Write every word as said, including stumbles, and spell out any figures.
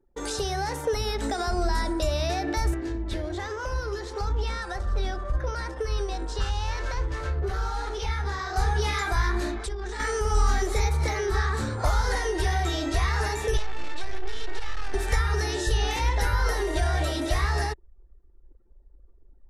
Вчила сливкова лабідас, чужому лиш лов'ява, слюк матний мечетас. Лов'ява, лов'ява, чужому зестенва, олем дьорі джала сміх, став лише олем дьорі джала.